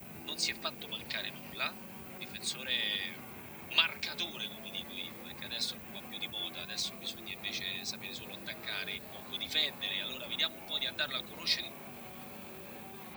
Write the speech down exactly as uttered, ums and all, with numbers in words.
non si è fatto mancare nulla, difensore marcatore come dico io, perché adesso non va più di moda, adesso bisogna invece sapere solo attaccare e poco difendere. Allora vediamo un po' di andarlo a conoscere